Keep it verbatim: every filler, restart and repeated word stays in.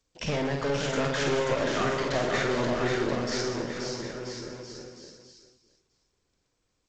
Mechanical, structural, and architectural materials.